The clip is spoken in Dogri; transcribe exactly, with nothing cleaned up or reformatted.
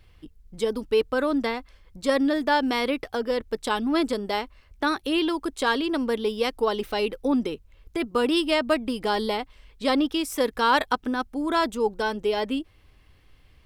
जदूं पेपर होंदा ऐ जर्नल दा मैरिट अगर पचानुए जंदा ऐ तां एह् लोक चाली नंबर लेइयै क्वालीफाइड होंदे ते बड़ी गै बड्डी गल्ल ऐ यानि कि सरकार अपना पूरा जोगदान देआ दी